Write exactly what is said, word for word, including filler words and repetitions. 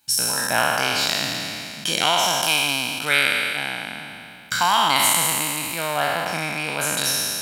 validation, get all gain great uh, calmness. You feel like, okay, maybe it wasn't just